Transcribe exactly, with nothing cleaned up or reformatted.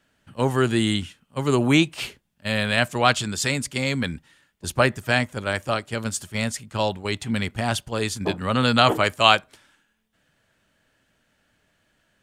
over the over the week, and after watching the Saints game, and despite the fact that I thought Kevin Stefanski called way too many pass plays and didn't run it enough, I thought